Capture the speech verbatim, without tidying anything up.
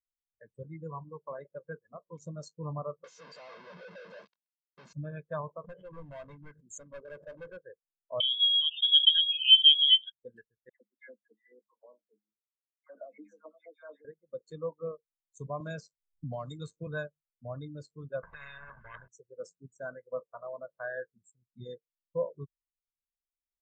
Actually जब हम लोग पढ़ाई करते थे ना तो उस समय स्कूल हमारा दस से चार हुआ करता था। तो उसमें क्या होता था कि हम लोग मॉर्निंग में ट्यूशन वगैरह कर लेते थे और कर लेते थे क्रिकेट खेलिए, फुटबॉल खेलिए। बट अभी के समय में क्या करें कि बच्चे लोग सुबह में मॉर्निंग स्कूल है, मॉर्निंग में स्कूल जाते हैं, मॉर्निंग से फिर स्कूल से आने के बाद खाना वाना खाए, ट्यूशन किए, तो